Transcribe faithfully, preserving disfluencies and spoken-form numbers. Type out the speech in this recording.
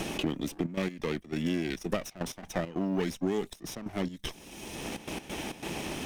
that's been made over the years, so that's how satire always works, that somehow you